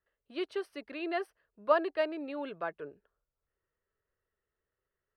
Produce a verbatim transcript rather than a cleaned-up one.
یہِ چھُ سکریٖنَس بۄنہٕ کنہِ نیوٗل بٹُن۔